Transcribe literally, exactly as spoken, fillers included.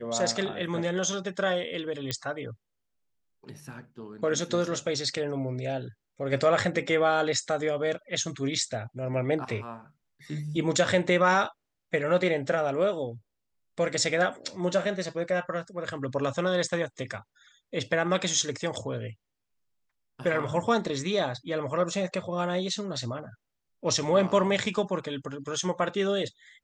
que O sea, es que el, va a el estar. mundial no solo te trae el ver el estadio. Exacto, Por eso todos entonces, los países quieren un mundial. Porque toda la gente que va al estadio a ver es un turista, normalmente. ajá, sí, sí, Y sí, mucha gente va, pero no tiene entrada luego. Porque se queda, mucha gente se puede quedar, por, por ejemplo, por la zona del Estadio Azteca, esperando a que su selección juegue. Pero a lo mejor ajá, juegan tres días y a lo mejor la próxima vez que juegan ahí es en una semana. O se mueven por wow, México porque el, pr- el próximo partido es